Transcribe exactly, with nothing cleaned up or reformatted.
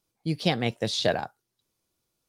You can't make this shit up.